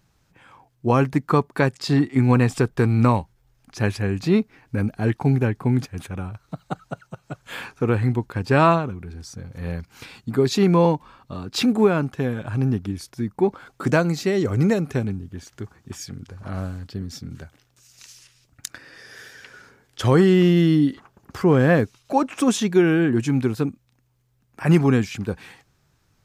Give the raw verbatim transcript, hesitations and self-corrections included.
월드컵같이 응원했었던 너 잘 살지? 난 알콩달콩 잘 살아. 서로 행복하자 라고 그러셨어요. 예. 이것이 뭐 어, 친구한테 하는 얘기일 수도 있고 그 당시에 연인한테 하는 얘기일 수도 있습니다. 아, 재밌습니다. 저희 프로에 꽃 소식을 요즘 들어서 많이 보내주십니다.